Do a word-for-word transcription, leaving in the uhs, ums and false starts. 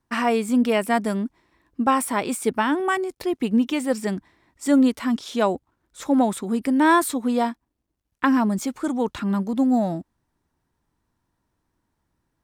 गाहाय जिंगाया जादों बासआ इसेबांमानि ट्रेफिकनि गेजेरजों जोंनि थांखिआव समाव सौहैगोन ना सौहैआ। आंहा मोनसे फोर्बोआव थांनांगौ दङ।